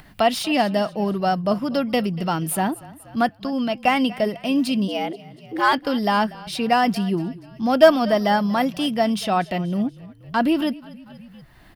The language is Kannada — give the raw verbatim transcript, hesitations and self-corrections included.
ಪರ್ಷಿಯಾದ ಓರ್ವ ಬಹುದೊಡ್ಡ ವಿದ್ವಾಂಸ ಮತ್ತು mechanical engineer Fathullah ಶಿರಾಝಿಯು ಮೊದಮೊದಲ multi-gun shot ಅನ್ನು ಅಭಿವೃದ್ಧಿಪಡಿಸಿದನು.